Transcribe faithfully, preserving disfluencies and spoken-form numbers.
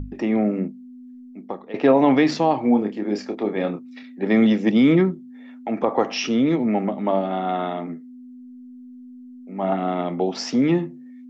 tem um, um pacote. É que ela não vem só a runa, que é esse que eu tô vendo. Ele vem um livrinho, um pacotinho, uma, uma, uma bolsinha